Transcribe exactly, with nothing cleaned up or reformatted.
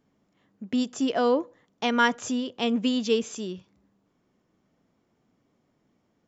B T O M R T and V J C